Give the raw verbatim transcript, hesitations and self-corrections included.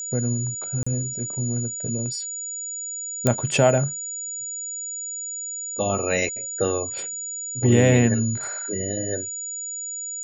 pero nunca es de comértelos. La cuchara. Correcto. Muy bien, Bien. bien.